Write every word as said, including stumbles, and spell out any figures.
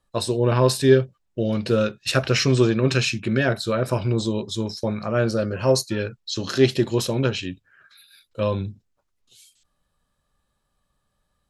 Also ohne Haustier. Und äh, ich habe da schon so den Unterschied gemerkt, so einfach nur so, so von allein sein mit Haustier, so richtig großer Unterschied. Ähm,